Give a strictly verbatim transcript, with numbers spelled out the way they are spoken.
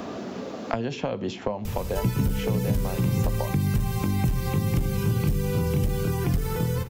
I just try to be strong for them to show them my support.